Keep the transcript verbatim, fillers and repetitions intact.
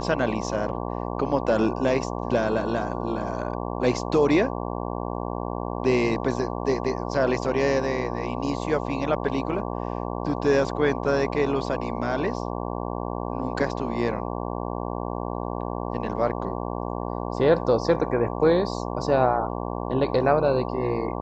a analizar como tal la, la, la, la, la, la historia de, pues de, de, de, o sea, la historia de, de, de inicio a fin en la película, tú te das cuenta de que los animales nunca estuvieron en el barco. Cierto, cierto que después, o sea, él, él habla de que